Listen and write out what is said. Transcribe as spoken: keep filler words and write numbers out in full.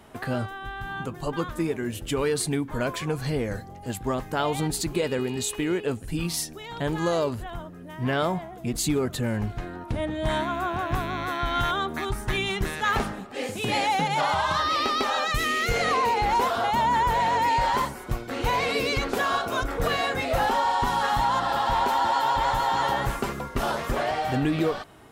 The Public Theater's joyous new production of Hair has brought thousands together in the spirit of peace and love. Now, it's your turn. And love will see the stars. This is the dawning of the age of Aquarius. The age of Aquarius. The New York